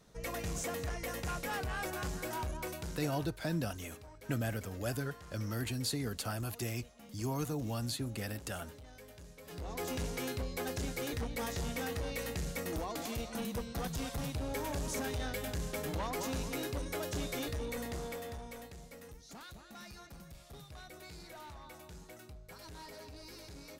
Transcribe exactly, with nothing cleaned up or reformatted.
They all depend on you. No matter the weather, emergency, or time of day, you're the ones who get it done.